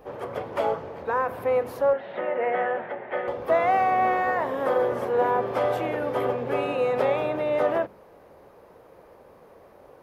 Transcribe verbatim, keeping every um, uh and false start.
Life ain't so shitty. There's a lot that you can be.